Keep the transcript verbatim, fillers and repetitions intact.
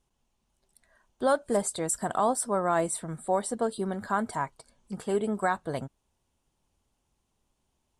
Blood blisters can also arise from forcible human contact, including grappling.